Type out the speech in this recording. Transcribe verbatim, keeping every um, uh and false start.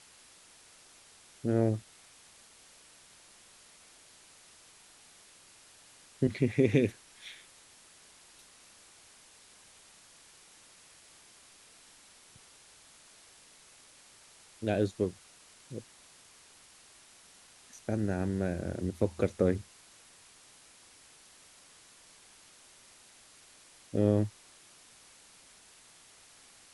اه. لا اصبر. استنى يا عم، نفكر طيب. اه.